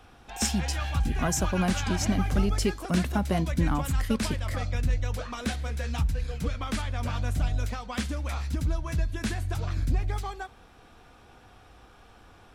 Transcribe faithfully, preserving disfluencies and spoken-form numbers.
zieht. Die Äußerungen stießen in Politik und Verbänden auf Kritik.